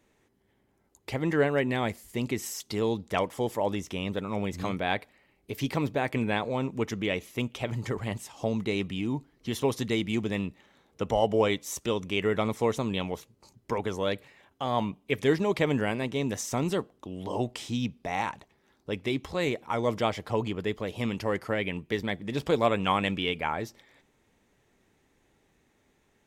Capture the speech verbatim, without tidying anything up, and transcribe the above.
Kevin Durant right now, I think, is still doubtful for all these games. I don't know when he's mm-hmm. coming back. If he comes back into that one, which would be, I think, Kevin Durant's home debut. He was supposed to debut, but then the ball boy spilled Gatorade on the floor or something. He almost broke his leg. Um, if there's no Kevin Durant in that game, the Suns are low-key bad. Like, they play, I love Josh Okogie, but they play him and Torrey Craig and Bismack. They just play a lot of non-N B A guys.